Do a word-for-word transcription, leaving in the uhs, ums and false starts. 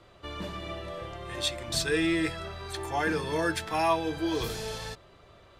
As you can see, it's quite a large pile of wood.